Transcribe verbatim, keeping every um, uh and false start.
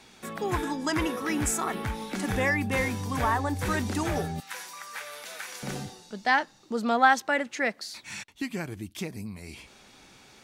Go over the lemony green sun to Berry Berry Blue Island for a duel. But that was my last bite of tricks. You gotta be kidding me.